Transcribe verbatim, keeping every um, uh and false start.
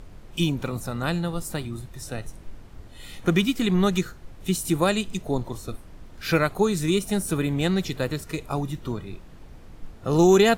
и Интернационального союза писателей. Победитель многих фестивалей и конкурсов, широко известен современной читательской аудитории. Лауреат